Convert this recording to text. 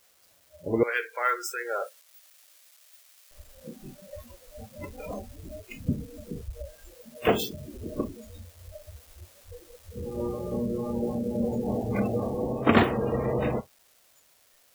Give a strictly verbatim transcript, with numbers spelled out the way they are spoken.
I'm gonna go ahead and fire this thing up.